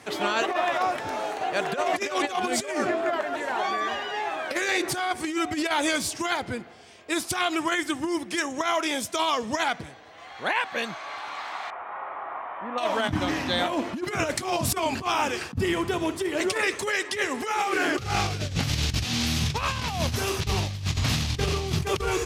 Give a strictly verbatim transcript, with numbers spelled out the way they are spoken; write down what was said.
Not. Yeah, double, double G. It ain't time for you to be out here strapping. It's time to raise the roof, get rowdy, and start rapping. Rapping? You love rap, don't you, J R? You better call somebody. D O double G. And get quick, get rowdy. rowdy. Oh!